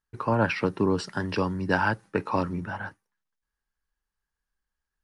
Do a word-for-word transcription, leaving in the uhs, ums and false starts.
که کارش را درست انجام میدهد به کار میبرد.